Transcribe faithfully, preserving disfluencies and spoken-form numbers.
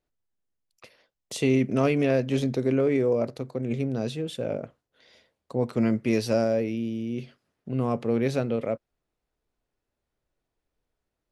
Sí, no, y mira, yo siento que lo vivo harto con el gimnasio, o sea, como que uno empieza y uno va progresando rápido.